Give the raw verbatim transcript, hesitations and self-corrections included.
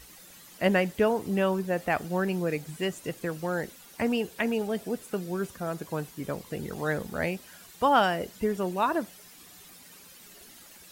And I don't know that that warning would exist if there weren't. I mean, I mean, like, what's the worst consequence if you don't clean your room, right? But there's a lot of